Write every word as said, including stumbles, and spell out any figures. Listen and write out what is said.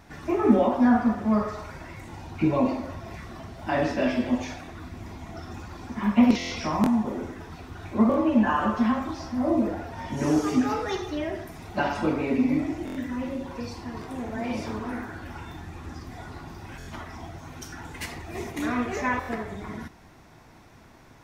You ever walk now to work? He won't. I have a special touch. I bet he's strong, but we're going to be allowed to help us slowly. No, Pete. I'm going with you. That's why we have you. Why did this one where is it? I'm trapped with him.